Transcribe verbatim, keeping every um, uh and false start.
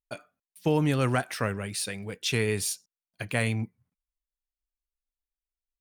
uh, Formula Retro Racing, which is a game